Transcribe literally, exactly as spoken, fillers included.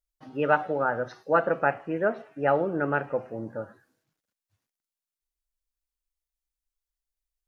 Lleva jugados cuatro partidos y aún no marcó puntos.